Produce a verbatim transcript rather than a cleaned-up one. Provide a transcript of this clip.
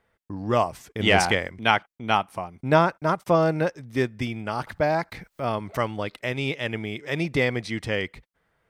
rough in yeah, this game. Not not fun. Not not fun. The the knockback um, from like any enemy, any damage you take